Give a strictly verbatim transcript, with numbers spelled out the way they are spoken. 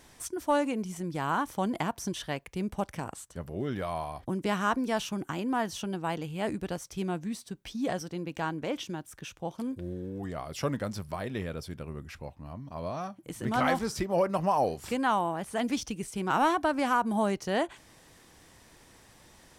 letzten Folge in diesem Jahr von Erbsenschreck, dem Podcast. Jawohl, ja. Und wir haben ja schon einmal, ist schon eine Weile her, über das Thema Wüstopie, also den veganen Weltschmerz, gesprochen. Oh ja, ist schon eine ganze Weile her, dass wir darüber gesprochen haben, aber ist wir greifen noch, das Thema heute nochmal auf. Genau, es ist ein wichtiges Thema, aber, aber wir haben heute